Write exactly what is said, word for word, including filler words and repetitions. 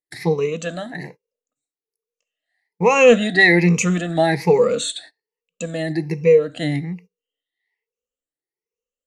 fully deny it. "Why have you dared intrude in my forest?" demanded the Bear King.